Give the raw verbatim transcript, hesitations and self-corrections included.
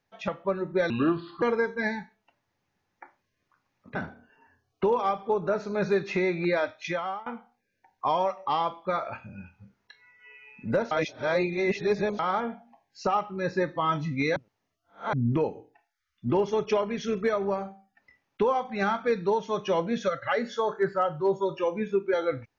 छप्पन रुपया कर देते हैं तो आपको दस में से छह गया चार और आपका दस से चार सात में से पांच गया दो दो सौ चौबीस रुपया हुआ। तो आप यहाँ पे दो सौ चौबीस अट्ठाईस सौ के साथ दो सौ चौबीस रुपया अगर